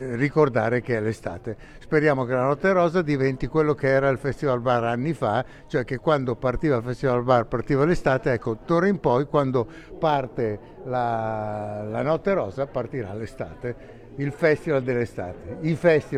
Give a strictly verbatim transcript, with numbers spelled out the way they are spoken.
ricordare che è l'estate. Speriamo che la Notte Rosa diventi quello che era il Festival Bar anni fa, cioè che quando partiva il Festival Bar partiva l'estate, ecco, d'ora in poi quando parte la, la Notte Rosa partirà l'estate, il Festival dell'estate. I festival